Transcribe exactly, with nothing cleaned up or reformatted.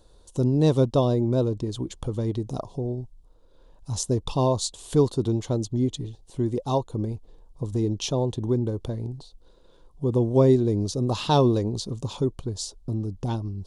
the never-dying melodies which pervaded that hall, as they passed, filtered and transmuted through the alchemy of the enchanted window panes, were the wailings and the howlings of the hopeless and the damned.